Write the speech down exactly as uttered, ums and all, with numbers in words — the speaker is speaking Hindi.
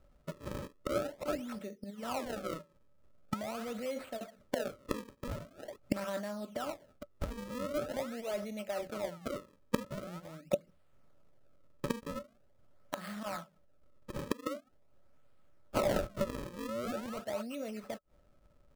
नौ बजे नौ बजे सब नहाना होता है, अरे बुआ जी निकाल के रख दो। हाँ बताएंगी वही सब।